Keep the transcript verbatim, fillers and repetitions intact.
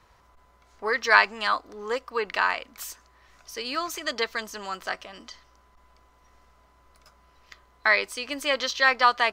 we're dragging out liquid guides. So you'll see the difference in one second. Alright, so you can see I just dragged out that